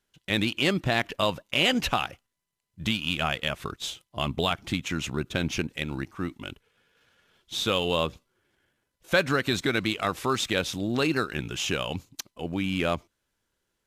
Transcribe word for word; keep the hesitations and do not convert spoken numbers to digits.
and the impact of anti-D E I efforts on black teachers' retention and recruitment. So uh, Frederick is going to be our first guest later in the show. We uh,